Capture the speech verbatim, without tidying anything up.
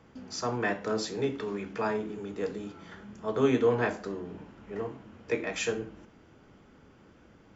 some matters you need to reply immediately although you don't have to you know take action